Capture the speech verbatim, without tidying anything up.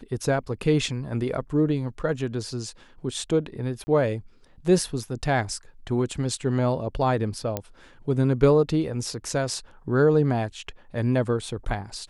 its application, and the uprooting of prejudices which stood in its way, this was the task to which Mister Mill applied himself, with an ability and success rarely matched and never surpassed.